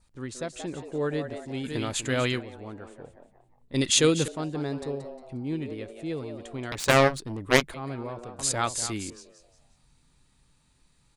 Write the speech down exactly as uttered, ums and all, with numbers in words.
The reception accorded the fleet in Australia was wonderful, and it showed the fundamental community of feeling between ourselves and the great Commonwealth of the South Seas.